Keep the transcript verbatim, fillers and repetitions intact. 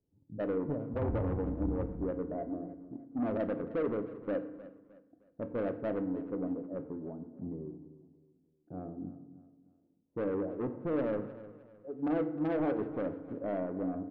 but is yeah. way better than any of the other Batman. You might have other favorites, but I feel like Kevin was the one that everyone knew. Um, so yeah, it's uh, my my heart was crushed uh, when I